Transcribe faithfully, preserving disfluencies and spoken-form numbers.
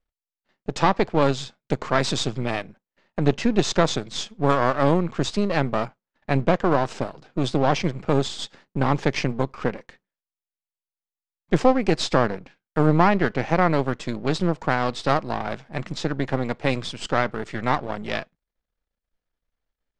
The topic was the crisis of men, and the two discussants were our own Christine Emba and Becca Rothfeld, who is the Washington Post's nonfiction book critic. Before we get started, a reminder to head on over to wisdom of crowds dot live and consider becoming a paying subscriber if you're not one yet.